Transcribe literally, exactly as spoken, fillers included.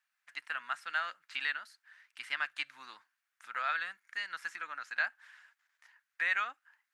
artista de los más sonados chilenos, que se llama Kid Voodoo. Probablemente, no sé si lo conocerá, pero